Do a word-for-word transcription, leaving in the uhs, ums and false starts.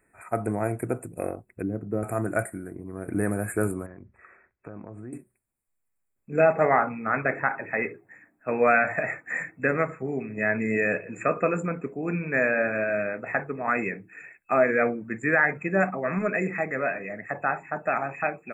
حد معين كده، بتبقى اللي هي بتضيع طعم الاكل يعني، ما- اللي هي ملهاش لازمه يعني. فاهم قصدي؟ لا طبعا عندك حق الحقيقة. هو ده مفهوم يعني. الشطة لازم تكون آه، بحد معين. اه لو بتزيد عن كده او عموما اي حاجة بقى يعني، حتى عارف، حتى عارف